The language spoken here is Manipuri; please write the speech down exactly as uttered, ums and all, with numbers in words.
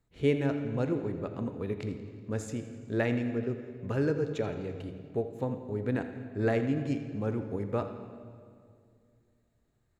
ꯍꯦꯟꯅ ꯃꯔꯨꯑꯣꯏꯕ ꯑꯃ ꯑꯣꯏꯔꯛꯂꯤ꯫ ꯃꯁꯤ ꯂꯥꯏꯅꯤꯡ ꯃꯂꯨꯞ ꯚꯜꯂꯚꯆꯥꯔ꯭ꯌꯒꯤ ꯄꯣꯛꯐꯝ ꯑꯣꯏꯕꯅ ꯂꯥꯏꯅꯤꯡꯒꯤ ꯃꯔꯨꯑꯣꯏꯕ